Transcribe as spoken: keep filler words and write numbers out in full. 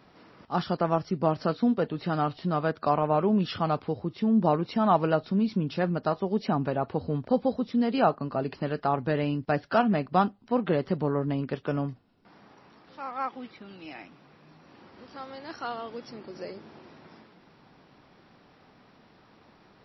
Աշխատավարձի բարձրացում, պետության արդյունավետ կառավարում, իշխանափոխություն, բարության ավելացումից մինչև մտածողության վերափոխում։ Փոփոխությունների ակնկալիքները տարբեր էին, բայց կար մեկ բան, որ գրեթե բոլորն էին կրկնում։ Խաղաղություն միայն։ Ես ամենը խաղաղություն կուզեի։